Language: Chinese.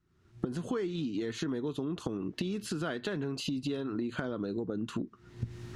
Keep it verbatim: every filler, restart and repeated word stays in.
本次会议也是美国总统第一次在战争期间离开了美国本土。